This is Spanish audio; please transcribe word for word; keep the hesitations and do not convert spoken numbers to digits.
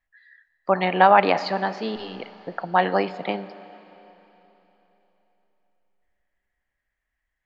poner la variación así como algo diferente.